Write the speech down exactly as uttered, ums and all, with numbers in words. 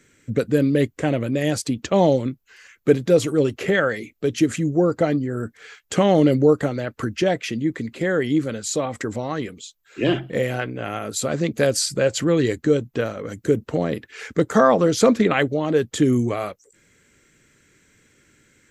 but then make kind of a nasty tone, but it doesn't really carry. But if you work on your tone and work on that projection, you can carry even at softer volumes. Yeah. And uh, so I think that's that's really a good uh, a good point. But Carl, there's something I wanted to uh,